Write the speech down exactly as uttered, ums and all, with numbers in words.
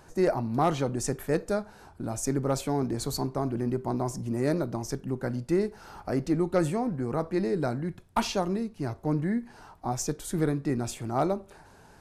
C'était en marge de cette fête, la célébration des soixante ans de l'indépendance guinéenne dans cette localité a été l'occasion de rappeler la lutte acharnée qui a conduit à cette souveraineté nationale.